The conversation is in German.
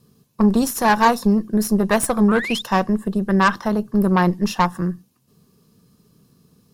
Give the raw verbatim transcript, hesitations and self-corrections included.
Um dies zu erreichen, müssen wir bessere Möglichkeiten für die benachteiligten Gemeinden schaffen.